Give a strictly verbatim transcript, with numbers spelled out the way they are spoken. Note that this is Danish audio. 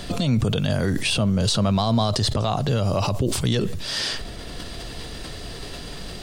på den her ø, som, som er meget, meget desperate og har brug for hjælp.